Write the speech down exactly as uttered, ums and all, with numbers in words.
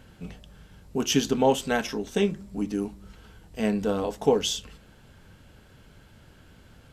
which is the most natural thing we do. And uh, of course,